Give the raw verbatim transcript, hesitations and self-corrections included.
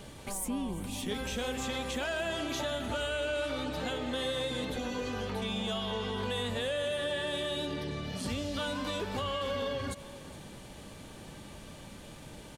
شکر شکن شوند همه طوطیان هند زین قند پارس